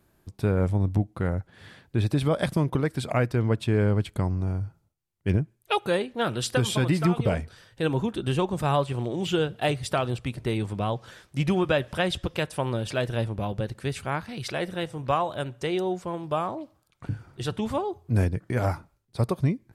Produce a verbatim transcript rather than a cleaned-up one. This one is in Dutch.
het, uh, van het boek. Uh, dus het is wel echt wel een collectors item wat je, wat je kan uh, winnen. Oké, okay, nou de stem dus, van uh, het die stadion. Doe ik erbij. Helemaal goed. Dus ook een verhaaltje van onze eigen stadionspeaker Theo van Baal. Die doen we bij het prijzenpakket van uh, Slijterij van Baal bij de quizvraag. Hey, Slijterij van Baal en Theo van Baal? Is dat toeval? Nee, nee ja. Zou toch niet?